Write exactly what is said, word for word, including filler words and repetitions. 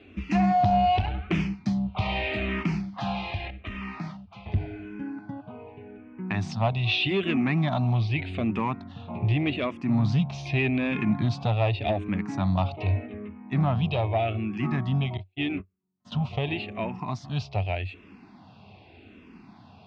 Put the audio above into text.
Es war die schiere Menge an Musik von dort, die mich auf die Musikszene in Österreich aufmerksam machte. Immer wieder waren Lieder, die mir gefielen, zufällig auch aus Österreich.